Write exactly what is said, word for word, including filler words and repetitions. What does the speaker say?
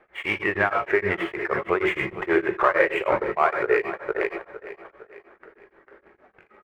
She did not finish the completion due to the crash on the bike.